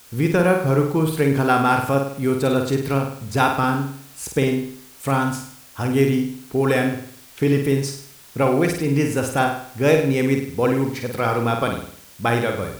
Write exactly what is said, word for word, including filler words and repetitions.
वितरकहरूको शृङ्खला मार्फत यो चलचित्र Japan, Spain, France, Hungary, Poland, Philippines र वेस्ट इन्डिज जस्ता गैर नियमित बलिउड क्षेत्रहरूमा पनि बाहिर गयो।